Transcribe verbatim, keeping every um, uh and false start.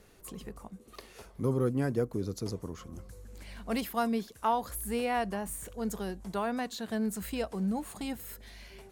Herzlich willkommen. Доброго дня, дякую за це запрошення. Und ich freue mich auch sehr, dass unsere Dolmetscherin Sophia Onufriev